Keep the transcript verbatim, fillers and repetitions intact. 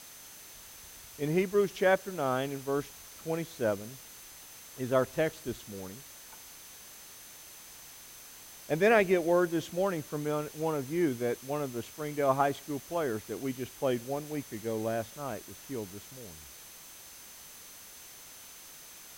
In Hebrews chapter nine, in verse twenty-seven, is our text this morning. And then I get word this morning from one of you that one of the Springdale High School players that we just played one week ago last night was killed this morning.